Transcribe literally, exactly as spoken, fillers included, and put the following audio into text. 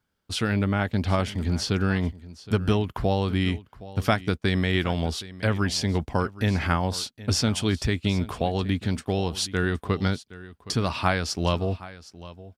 into Macintosh and considering the build quality, the fact that they made almost every single part in-house, essentially taking quality control of stereo equipment to the highest level.